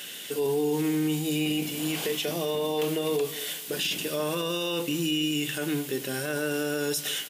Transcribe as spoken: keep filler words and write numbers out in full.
امیدی به جان و مشک آبی هم به دست،